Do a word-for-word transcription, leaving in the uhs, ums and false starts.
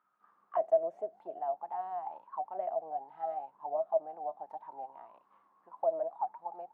อาจจะรู้สึกผิดแล้วก็ได้เขาก็เลยเอาเงินให้เพราะว่าเขาไม่รู้ว่าเขาจะทำยังไงคือคนมันขอโทษไม่